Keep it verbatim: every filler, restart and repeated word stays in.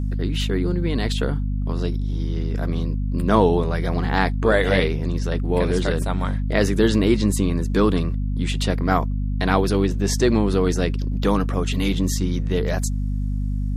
like, are you sure you want to be an extra? I was like, yeah, I mean, no, like, I want to act, but right, hey. Right. And he's like, well, there's a, somewhere. Yeah, he's like, there's an agency in this building. You should check them out. And I was always, the stigma was always like, don't approach an agency. That's